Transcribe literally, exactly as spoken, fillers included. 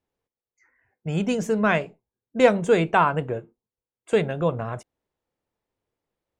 你一定是卖量最大那个最能够拿。